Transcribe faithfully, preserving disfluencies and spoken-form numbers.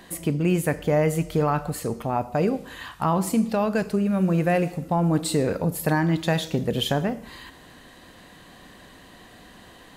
blizak jezik i lako se uklapaju, a osim toga tu imamo i veliku pomoć od strane Češke države.